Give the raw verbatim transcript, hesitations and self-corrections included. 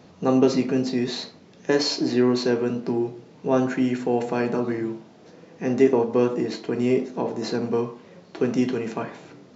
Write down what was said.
Number sequence is S Zero seven two one three four five W and Date of birth is twenty eighth of December twenty twenty-five.